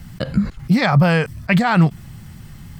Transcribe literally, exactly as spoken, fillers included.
Yeah, but again,